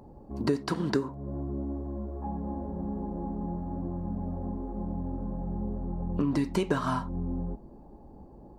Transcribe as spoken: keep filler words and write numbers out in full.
de ton dos. De tes bras,